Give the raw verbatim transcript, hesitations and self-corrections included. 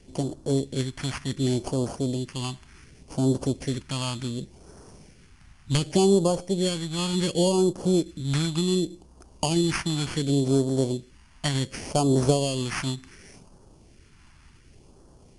Bakın o evi tespit etmeye çalışıyor Lincoln. Sandık çok çocuklar gibi. Bakkami başka bir yerde görünce o anki duygunun aynısını yaşadım diyebilirim. Evet, sen bir zavallısın.